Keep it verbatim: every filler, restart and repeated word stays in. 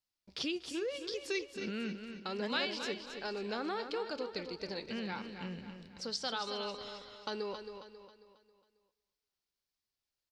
きついきつい、うん、あの毎日あのなな教科取ってるって言ったじゃないですか、うんうん、そしたらもうあの